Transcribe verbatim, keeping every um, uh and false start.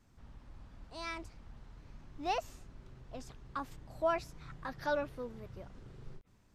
And this is, of course, a colorful video.